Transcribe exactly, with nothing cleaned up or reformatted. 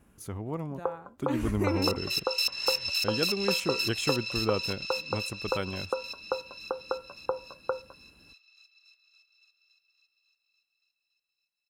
це говоримо, да. Тоді будемо говорити. Я думаю, що якщо відповідати на це питання...